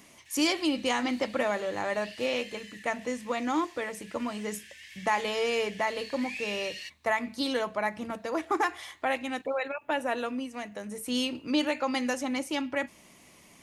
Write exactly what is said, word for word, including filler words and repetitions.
Sí, definitivamente pruébalo. La verdad que, que el picante es bueno, pero sí como dices, dale, dale como que tranquilo para que no te vuelva, para que no te vuelva a pasar lo mismo. Entonces sí, mi recomendación es siempre